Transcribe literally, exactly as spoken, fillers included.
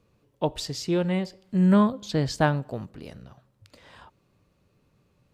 obsesiones no se están cumpliendo.